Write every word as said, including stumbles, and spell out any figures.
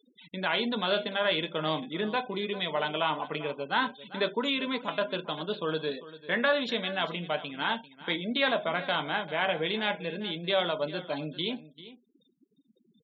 இந்த ஐந்து மதத்தினரா இருக்கணும், இருந்தா குடியுரிமை வழங்கலாம் அப்படிங்கறது தான் இந்த குடியுரிமை சட்ட திருத்தம் வந்து சொல்லுது. ரெண்டாவது விஷயம் என்ன அப்படின்னு பாத்தீங்கன்னா, இப்ப இந்தியாவில பிறக்காம வேற வெளிநாட்டுல இருந்து இந்தியாவில வந்து தங்கி